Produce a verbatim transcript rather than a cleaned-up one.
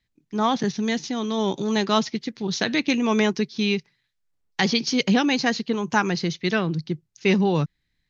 Nossa, isso me acionou um negócio que, tipo, sabe aquele momento que a gente realmente acha que não tá mais respirando, que ferrou?